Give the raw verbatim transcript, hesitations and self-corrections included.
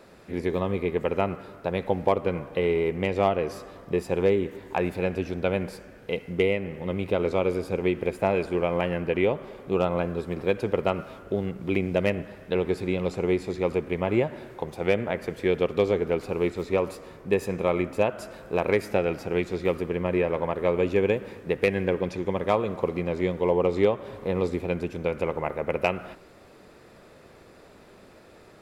crisi econòmica i que, per tant, també comporten eh, més hores de servei a diferents ajuntaments eh, veient una mica les hores de servei prestades durant l'any anterior, durant l'any dos mil tretze, per tant, un blindament de lo que serien els serveis socials de primària. Com sabem, a excepció de Tortosa, que té els serveis socials descentralitzats, la resta dels serveis socials de primària de la comarca del Baix Ebre depenen del Consell Comarcal en coordinació i en col·laboració en els diferents ajuntaments de la comarca. Per tant,